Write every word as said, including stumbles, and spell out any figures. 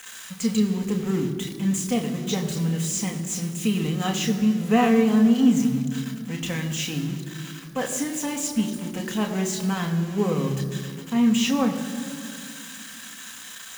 To do with a brute instead of a gentleman of sense and feeling, I should be very uneasy, returned she. But since I speak with the cleverest man in the world, I am sure